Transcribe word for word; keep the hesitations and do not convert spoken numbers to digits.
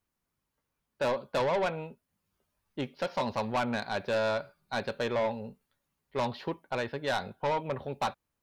แต่แต่ว่าวันอีกสักสองสามวันน่ะอาจจะอาจจะไปลองลองชุดอะไรสักอย่างเพราะว่ามันคงตัด